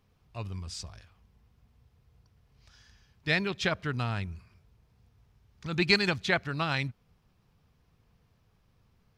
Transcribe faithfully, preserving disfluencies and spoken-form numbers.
of the Messiah. Daniel chapter nine. In the beginning of chapter nine,